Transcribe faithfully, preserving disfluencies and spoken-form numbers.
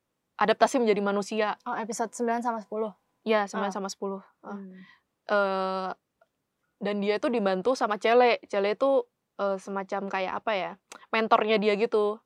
adaptasi menjadi manusia. Oh, episode sembilan sama sepuluh. Ya, sembilan oh. sama sepuluh. Hmm. Uh, dan dia itu dibantu sama Cele. Cele itu uh, semacam kayak apa ya? Mentornya dia gitu.